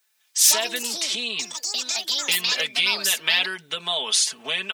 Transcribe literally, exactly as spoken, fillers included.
seventeen in a game that mattered the most. Win